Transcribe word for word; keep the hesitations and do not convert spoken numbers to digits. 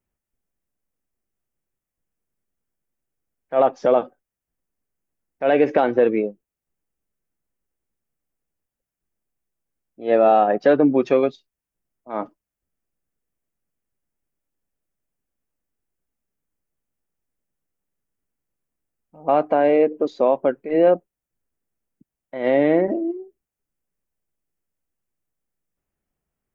सड़क सड़क। सड़क इसका आंसर भी है। ये भाई, चलो तुम पूछो कुछ। हाँ। हाथ आए तो सौ फटे जब। हैं?